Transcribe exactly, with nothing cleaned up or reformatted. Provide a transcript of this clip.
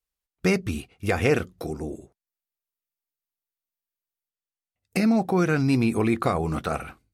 Pepi ja Herkkuluu. Emokoiran nimi oli Kaunotar.